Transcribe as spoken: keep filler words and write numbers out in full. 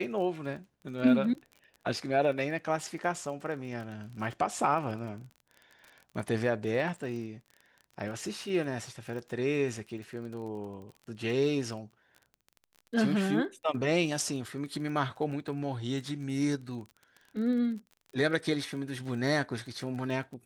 bem novo, né? Não era, uhum. Acho que não era nem na classificação pra mim, era, mas passava na, na T V aberta e aí eu assistia, né? Sexta-feira treze, aquele filme do, do Jason. Tinha uns Aham. filmes também, assim, um filme que me marcou muito, eu morria de medo. Hum. Lembra aqueles filmes dos bonecos, que tinha um boneco